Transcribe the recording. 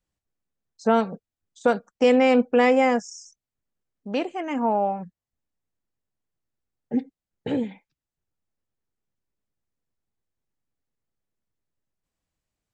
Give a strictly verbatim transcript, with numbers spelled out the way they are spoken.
Son, son, ¿tienen playas vírgenes o...?